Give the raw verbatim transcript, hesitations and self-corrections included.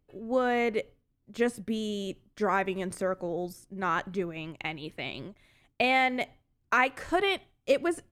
would just be driving in circles, not doing anything. And I couldn't, it was